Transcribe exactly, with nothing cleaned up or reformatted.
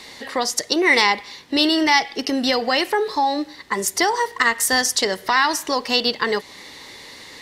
across the internet, meaning that you can be away from home and still have access to the files located on your